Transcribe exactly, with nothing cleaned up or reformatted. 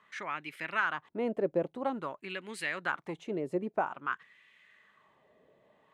Shoah di Ferrara, mentre per Turandot il Museo d'arte cinese di Parma.